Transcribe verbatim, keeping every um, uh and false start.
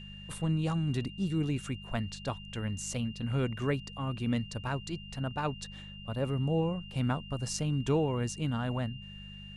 If when young did eagerly frequent doctor and saint, and heard great argument about it and about, but evermore came out by the same door as in I went.